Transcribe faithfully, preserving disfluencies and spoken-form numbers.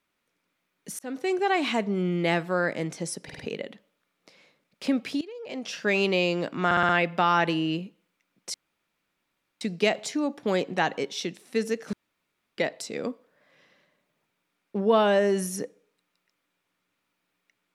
something that I had never anticipated. Competing and training my body to, to get to a point that it should physically get to was